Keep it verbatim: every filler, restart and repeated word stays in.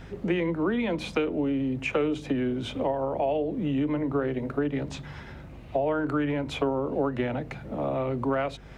The ingredients that we chose to use are all human-grade ingredients. All our ingredients are organic, uh, grass.